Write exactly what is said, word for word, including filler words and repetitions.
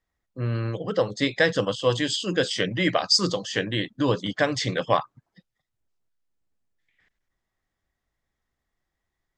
嗯，我不懂这该怎么说，就四个旋律吧，四种旋律。如果以钢琴的话，